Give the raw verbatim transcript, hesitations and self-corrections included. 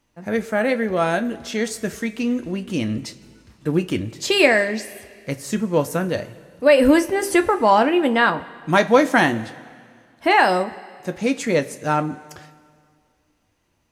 Happy Friday, everyone. Cheers to the freaking weekend. The weekend. Cheers. It's Super Bowl Sunday. Wait, who's in the Super Bowl? I don't even know. My boyfriend. Who? The Patriots. Um,